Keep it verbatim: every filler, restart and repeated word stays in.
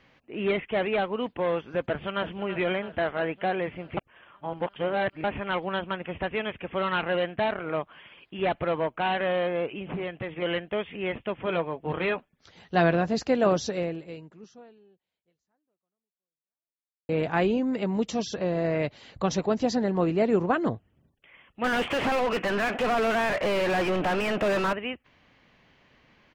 y es que había grupos de personas muy violentas, radicales, en algunas manifestaciones que fueron a reventarlo y a provocar eh, incidentes violentos, y esto fue lo que ocurrió. La verdad es que los el, incluso el eh, hay muchas eh, consecuencias en el mobiliario urbano. Bueno, esto es algo que tendrá que valorar eh, el Ayuntamiento de Madrid.